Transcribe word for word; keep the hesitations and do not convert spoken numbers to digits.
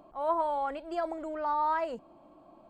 โอ้โหนิดเดียวมึงดูรอย